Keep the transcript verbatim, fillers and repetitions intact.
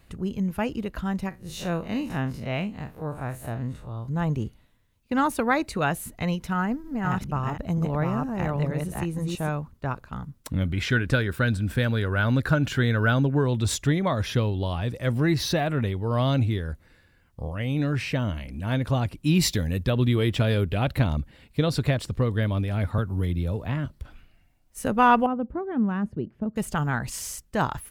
We invite you to contact the show anytime today at four five seven, one two nine zero. You can also write to us anytime at Bob and Gloria at there is a season show dot com. And be sure to tell your friends and family around the country and around the world to stream our show live every Saturday. We're on here, rain or shine, nine o'clock Eastern at W H I O dot com. You can also catch the program on the iHeartRadio app. So, Bob, while the program last week focused on our stuff,